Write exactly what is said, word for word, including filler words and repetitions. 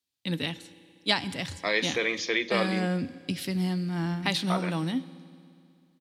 In het echt? Ja, in het echt. Hij is ja. er inserito uh, Ik vind hem... Uh... Hij is van Home Alone, hè?